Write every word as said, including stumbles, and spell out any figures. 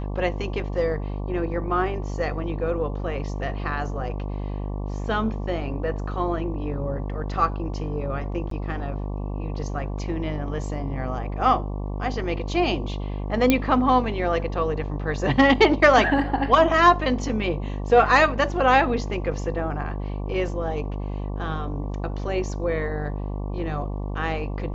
But I think if they're, you know, your mindset when you go to a place that has like something that's calling you or, or talking to you, I think you kind of, you just like tune in and listen, and you're like, oh, I should make a change. And then you come home and you're like a totally different person. And you're like, what happened to me? So I, that's what I always think of Sedona, is like um, a place where, you know, I could